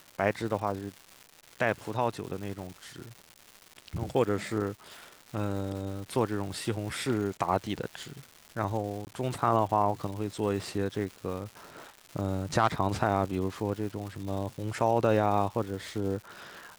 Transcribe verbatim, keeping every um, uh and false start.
白汁的话就是带葡萄酒的那种汁，嗯、或者是呃做这种西红柿打底的汁。然后中餐的话，我可能会做一些这个呃家常菜啊，比如说这种什么红烧的呀，或者是